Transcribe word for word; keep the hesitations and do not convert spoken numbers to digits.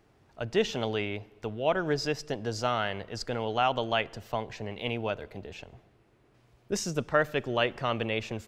Additionally, the water-resistant design is going to allow the light to function in any weather condition. This is the perfect light combination